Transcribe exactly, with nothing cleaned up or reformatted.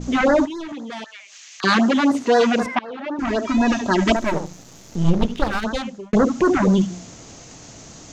രോഗിയുമില്ലാതെ ambulance driver siren മുഴക്കുന്നത് കണ്ടപ്പോൾ എനിക്ക് ആകെ വെറുപ്പ് തോന്നി.